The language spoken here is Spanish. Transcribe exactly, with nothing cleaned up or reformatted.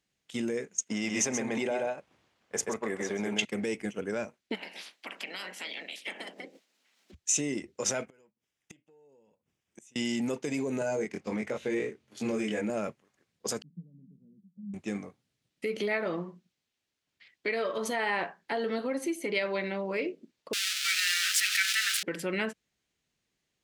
chilaquiles y dicen mentira, mentira es porque, porque desayuné un chicken bake en realidad. Porque no desayuné. Sí, o sea, pero tipo, si no te digo nada de que tomé café, pues no diría nada. Porque, o sea, entiendo. Sí, claro. Pero, o sea, a lo mejor sí sería bueno, güey, acercarte a las personas